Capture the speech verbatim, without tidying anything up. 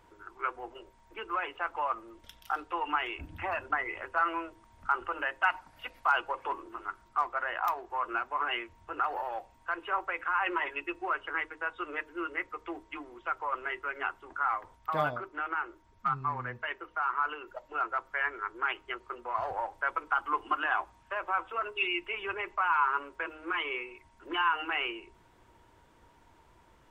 ระบบยึดไว้ซะก่อนอันตัวใหม่แค่ใหม่จังอันเพิ่นได้ตัดสิบปลายกว่าต้นนั่นน่ะเอาก็ได้เอาก่อนนะบ่ให้เพิ่นเอาออกคันสิเอาไปขายใหม่นี่ดีกว่าสิให้ประชาชนเฮ็ดฮื้อเฮ็ดกระตุกอยู่ซะก่อนในตัวหยาดสู่ข้าวเอาคิดแนวนั้นเอาได้ไปปรึกษาหารือกับเมืองกับแปลงหันใหม่ยังเพิ่นบ่เอาออกแต่เพิ่นตัดลบหมดแล้วแต่ภาคส่วนที่ที่อยู่ในป่าหันเป็นไม้ย่างไม้